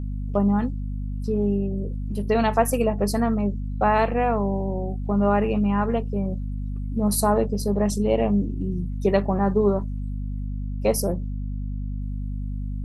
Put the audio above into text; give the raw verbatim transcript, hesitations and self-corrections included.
Bueno, que yo estoy en una fase que las personas me barra o cuando alguien me habla que no sabe que soy brasilera y queda con la duda. ¿Qué soy?